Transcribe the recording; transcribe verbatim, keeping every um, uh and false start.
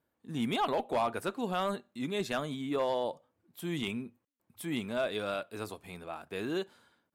李明阳老怪，搿只歌好像有眼像伊要转型转型个一个一只作品，对伐？但是